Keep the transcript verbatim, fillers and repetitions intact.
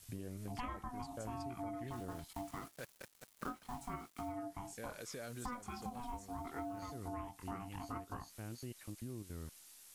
being inside this fantasy computer. Yeah, see, I'm just having so much fun. You're right, being inside this fancy computer.